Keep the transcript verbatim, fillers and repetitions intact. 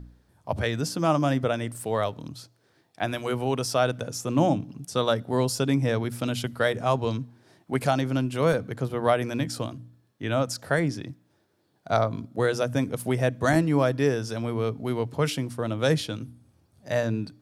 I'll pay you this amount of money, but I need four albums. And then we've all decided that's the norm. So like we're all sitting here, we finish a great album, we can't even enjoy it because we're writing the next one. You know, it's crazy. Um, whereas I think if we had brand new ideas and we were we were pushing for innovation, and